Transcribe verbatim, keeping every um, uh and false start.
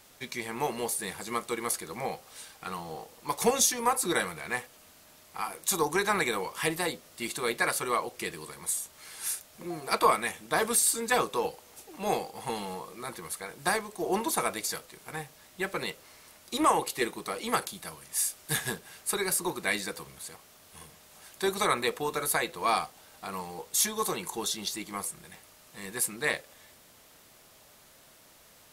じゅうきゅう編ももうすでに始まっておりますけども、あの、まあ、今週末ぐらいまではね、あちょっと遅れたんだけど入りたいっていう人がいたらそれは オーケー でございます。うん、あとはね、だいぶ進んじゃうともう、うん、なんて言いますかね、だいぶこう温度差ができちゃうっていうかね、やっぱね、今起きていることは今聞いた方がいいですそれがすごく大事だと思いますよ、うん、ということなんで、ポータルサイトはあの週ごとに更新していきますんでね、えー、ですんで